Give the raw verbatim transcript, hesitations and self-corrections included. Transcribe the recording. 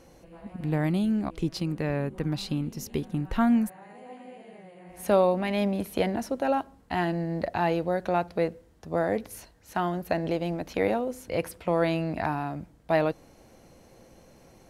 learning, teaching the, the machine to speak in tongues. So my name is Jenna Sutela, and I work a lot with words, sounds and living materials, exploring um, biology.